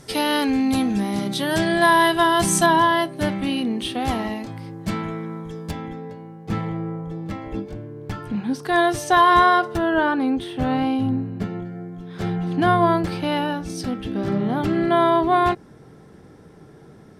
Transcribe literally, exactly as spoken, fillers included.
Can you imagine a life outside the beaten track? And who's gonna stop a running train if no one cares to dwell on no one?